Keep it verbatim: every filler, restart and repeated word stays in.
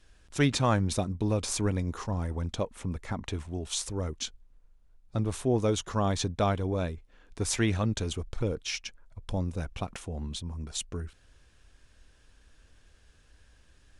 Three times that blood-thrilling cry went up from the captive wolf's throat, and before those cries had died away, the three hunters were perched upon their platforms among the spruce.